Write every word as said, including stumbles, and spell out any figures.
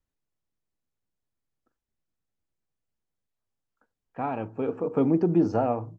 Cara, foi, foi, foi muito bizarro.